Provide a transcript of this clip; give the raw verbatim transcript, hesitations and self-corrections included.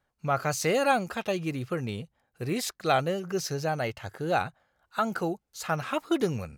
माखासे रां खाथायगिरिफोरनि रिस्क लानो गोसो जानाय थाखोआ आंखौ सानहाबहोदोंमोन!